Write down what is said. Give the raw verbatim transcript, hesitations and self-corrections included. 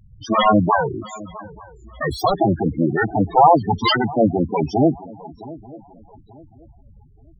Dry days. A second computer controls the target concentration